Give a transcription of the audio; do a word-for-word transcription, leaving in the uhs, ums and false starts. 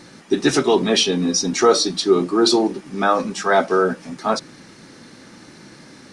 The difficult mission is entrusted to a grizzled mountain trapper and consequently